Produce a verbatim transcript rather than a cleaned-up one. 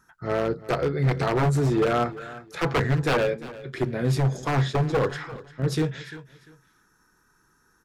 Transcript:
呃，打那个打扮自己啊，他本身在比男性花的时间就要长，而且